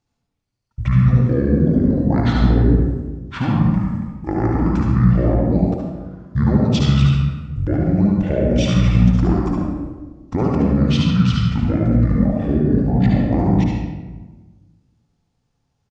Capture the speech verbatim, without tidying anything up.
Do you all know original? Sure. Uh, it can be hard work. You know it's easy. Bundling policies with Geico. Geico makes it easy to bundle your homeowners and renters.